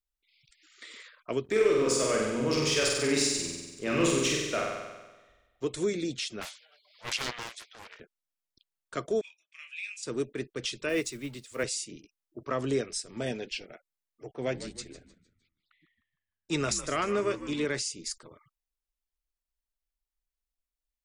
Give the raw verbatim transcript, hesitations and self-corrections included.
А вот первое голосование мы можем сейчас провести, и оно звучит так. Вот вы лично, уважаемая аудитория, какого управленца вы предпочитаете видеть в России? Управленца, менеджера, руководителя? Иностранного или российского?